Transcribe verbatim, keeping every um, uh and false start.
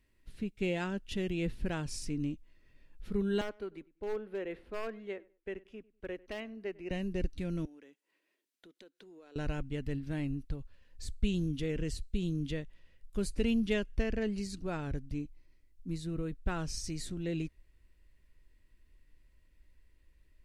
Fiche aceri e frassini, frullato di polvere e foglie per chi pretende di renderti onore. Tutta tua la rabbia del vento, spinge e respinge, costringe a terra gli sguardi, misuro i passi sulle litanie